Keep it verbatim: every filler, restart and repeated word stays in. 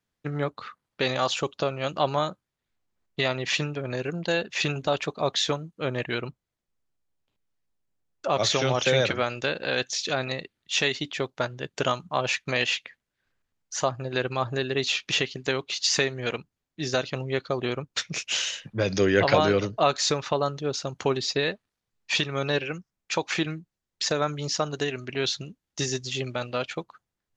Film yok. Beni az çok tanıyorsun ama yani film de öneririm de film daha çok aksiyon öneriyorum. Aksiyon Aksiyon var çünkü severim. bende. Evet yani şey hiç yok bende. Dram, aşk, meşk, sahneleri, mahneleri hiçbir şekilde yok. Hiç sevmiyorum. İzlerken uyuyakalıyorum. Ben de Ama uyuyakalıyorum. aksiyon falan diyorsan polisiye film öneririm. Çok film seven bir insan da değilim biliyorsun. Diziciyim ben daha çok.